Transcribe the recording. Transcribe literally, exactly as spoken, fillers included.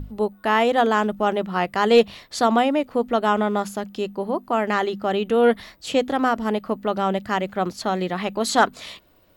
बोकाएर लानुपर्ने भएकाले समयमै खोप लगाउन नसकिएको हो। कर्णाली करिडोर क्षेत्रमा भने खोप लगाउने कार्यक्रम चलिरहेको छ।